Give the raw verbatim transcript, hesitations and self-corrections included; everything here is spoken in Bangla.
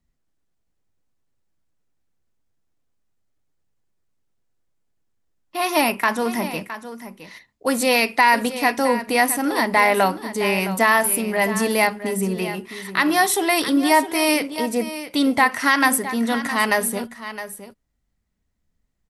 হ্যাঁ হ্যাঁ, কাজল থাকে। ওই যে একটা বিখ্যাত উক্তি আছে না, ডায়ালগ, যে যা সিমরান জিলে আপনি জিন্দেগি। আমি আসলে ইন্ডিয়াতে এই যে তিনটা খান আছে, তিনজন খান আছে,